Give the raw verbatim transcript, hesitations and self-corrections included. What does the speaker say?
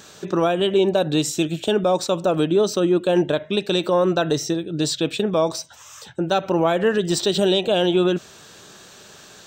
provided in the description box of the video, so you can directly click on the description box, the provided registration link, and you will